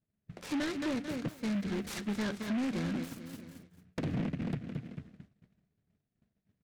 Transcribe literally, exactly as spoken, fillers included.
Can I get a sandwich without tomatoes?